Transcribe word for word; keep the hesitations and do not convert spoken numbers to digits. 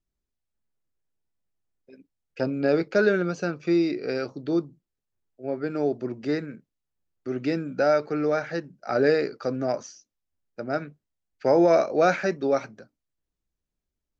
كان بيتكلم إن مثلا في آه، خدود وما بينه برجين. برجين ده كل واحد عليه قناص، تمام؟ فهو واحد وواحدة.